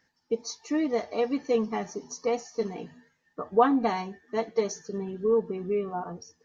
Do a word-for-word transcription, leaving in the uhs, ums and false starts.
It's true that everything has its destiny, but one day that destiny will be realized.